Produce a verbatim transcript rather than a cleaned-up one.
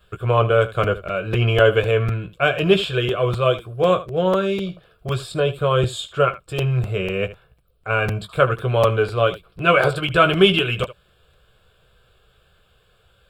the commander kind of uh, leaning over him. Uh, initially, I was like, "What? Why was Snake Eyes strapped in here?" And Cobra Commander's like, "No, it has to be done immediately, Doctor."